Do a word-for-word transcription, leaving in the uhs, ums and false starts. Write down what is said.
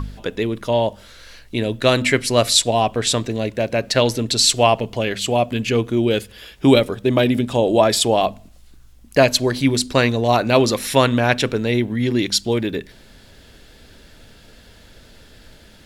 But they would call, you know, gun trips left swap or something like that. That tells them to swap a player, swap Njoku with whoever. They might even call it Y swap. That's where he was playing a lot, and that was a fun matchup, and they really exploited it.